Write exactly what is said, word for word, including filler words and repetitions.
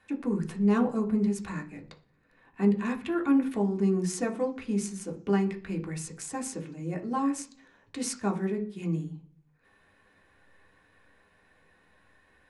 Mister Booth now opened his packet, and after unfolding several pieces of blank paper successively, at last discovered a guinea.